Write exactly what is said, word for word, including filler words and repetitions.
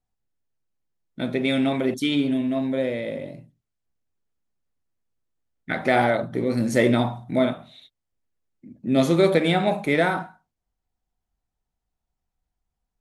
No tenía un nombre chino, un nombre... Ah, claro, tipo Sensei, no. Bueno, nosotros teníamos que era